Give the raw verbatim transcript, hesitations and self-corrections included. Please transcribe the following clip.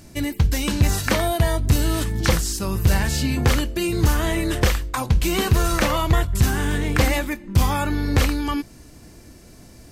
Anything is what I'll do, just so that she would be mine. I'll give her all my time, every part of me, my